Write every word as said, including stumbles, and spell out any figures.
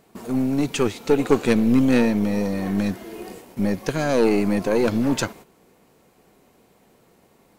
Un hecho histórico que a mí me, me, me, me trae y me traía muchas